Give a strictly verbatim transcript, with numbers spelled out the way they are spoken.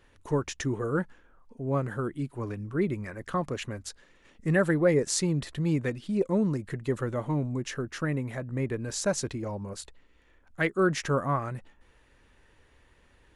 court to her, one her equal in breeding and accomplishments. In every way it seemed to me that he only could give her the home which her training had made a necessity almost. I urged her on,